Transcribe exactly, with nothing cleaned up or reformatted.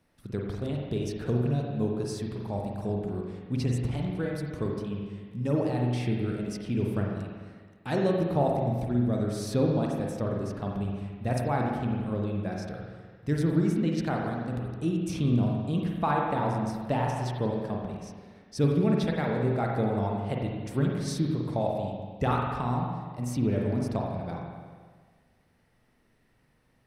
with their plant-based coconut mocha super coffee cold brew, which has ten grams of protein, no added sugar, and is keto-friendly. I love the coffee and Three Brothers so much that started this company. That's why I became an early investor. There's a reason they just got ranked number eighteen on Inc five thousand's fastest growing companies. So if you want to check out what they've got going on, head to drink super coffee dot com and see what everyone's talking about.